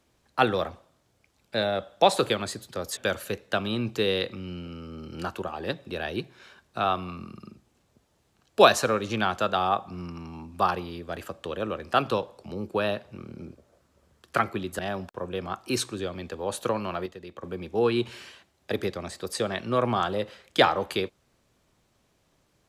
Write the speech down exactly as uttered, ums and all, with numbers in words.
Allora, ehm, posto che è una situazio perfettamente, mhmm, naturale direi, uhm, può essere originata da, mhmm, vari vari fattori. Allora intanto comunque, mhmm, tranquillizza è un problema esclusivamente vostro, non avete dei problemi voi, ripeto è una situazione normale. Chiaro che